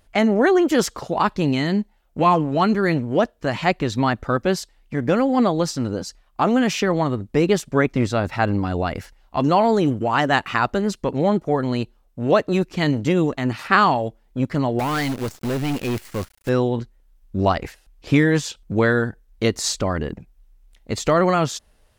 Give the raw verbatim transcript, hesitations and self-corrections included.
and really just clocking in while wondering what the heck is my purpose, you're going to want to listen to this. I'm going to share one of the biggest breakthroughs I've had in my life of not only why that happens, but more importantly, what you can do and how you can align with living a fulfilled life. Here's where it started. It started when I was